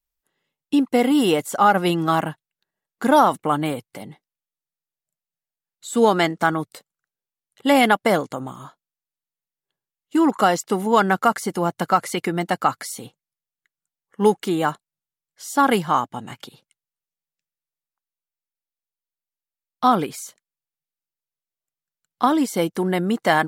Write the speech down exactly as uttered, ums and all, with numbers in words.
Imperiets arvingar, gravplaneten. Suomentanut Leena Peltomaa. Julkaistu vuonna kaksituhattakaksikymmentäkaksi. Lukija Sari Haapamäki. Alice. Alice ei tunne mitään